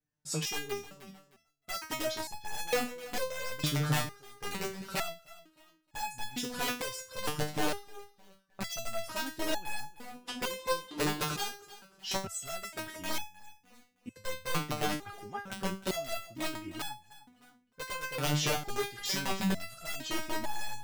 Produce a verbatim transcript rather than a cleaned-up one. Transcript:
עשר שיעורים. רק תיגש לספר תיאוריה, לא בעיה בשבילך, תלמיד חכם, ואז נגיש אותך לטסט, חנוך את כוח. רק שבמבחן התיאוריה, הייתי אחת שפסלה לי את הבחינה. התבלבלתי בין עקומת הקנטון לעקומה רגילה, וככה קרה שהקולות החשימו אותי במבחן שהייתי אמר